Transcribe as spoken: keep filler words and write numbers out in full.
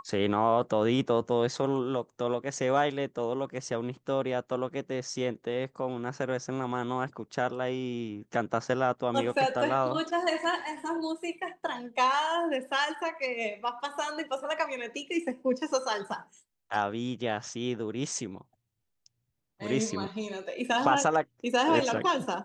Sí, no, todito, todo eso, lo- todo lo que se baile, todo lo que sea una historia, todo lo que te sientes con una cerveza en la mano a escucharla y cantársela a tu O amigo que sea, está tú al lado. escuchas esas, esas músicas trancadas de salsa que vas pasando y pasa la camionetica y se escucha esa salsa. A Villa, sí, durísimo, Eh, durísimo. Imagínate. ¿Y sabes, Pasa ba- la... ¿y sabes bailar Exacto. salsa?